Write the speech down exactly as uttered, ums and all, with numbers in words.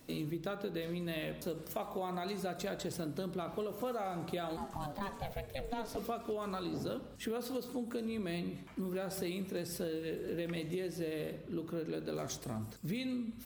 invitată de mine să fac o analiză a ceea ce se întâmplă acolo, fără a încheia un contract efectiv, dar să fac o analiză. Și vreau să vă spun că nimeni nu vrea să intre să remedieze lucrările de la Strand. Vin